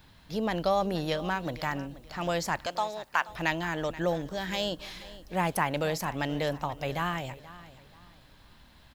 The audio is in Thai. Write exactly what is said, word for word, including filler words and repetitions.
ที่มันก็มีเยอะมากเหมือนกันทางบริษัทก็ต้องตัดพนักงานลดลงเพื่อให้รายจ่ายในบริษัทมันเดินต่อไปได้อะ